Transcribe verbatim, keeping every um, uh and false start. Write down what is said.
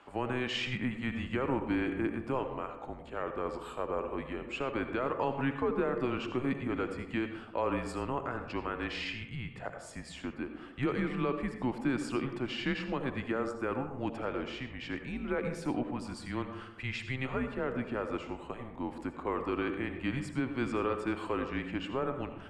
عنوان شیعه دیگر رو به اعدام محکوم کرد. از خبرهای امشب در آمریکا در دانشگاه ایالتی آریزونا انجمن شیعی تأسیس شده. یائیر لاپید گفته اسرائیل تا شش ماه دیگه از درون متلاشی میشه. این رئیس اپوزیسیون پیش بینی هایی کرده که ازشون خواهیم گفته. کاردار انگلیس به وزارت خارجه کشورمون